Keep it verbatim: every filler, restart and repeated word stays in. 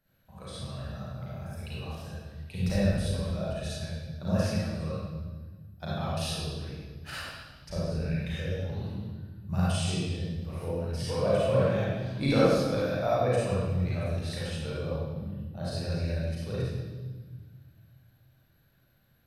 Got someone in that. Uh, I think you'll have to contain yourself for that just now, unless he comes on and absolutely turns in an incredibly match-changing performance. At which point, uh, he does. But at which point, we can maybe have the discussion about, well, actually, has he earned his place?